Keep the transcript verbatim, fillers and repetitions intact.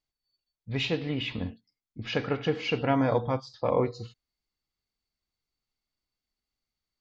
Wysiedliśmy i przekroczywszy bramę opactwa ojców